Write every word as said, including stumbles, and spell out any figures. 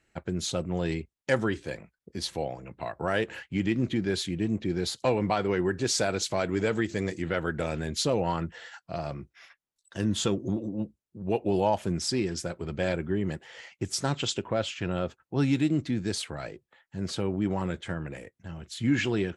happens suddenly, everything is falling apart, right? You didn't do this, you didn't do this. Oh, and by the way, we're dissatisfied with everything that you've ever done, and so on. Um, and so w- what we'll often see is that with a bad agreement, it's not just a question of, well, you didn't do this right, and so we want to terminate. No, it's usually a